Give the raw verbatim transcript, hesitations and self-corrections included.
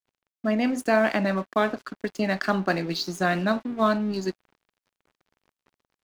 My name is Dara and I'm a part of Cupertino Company, which designed number one music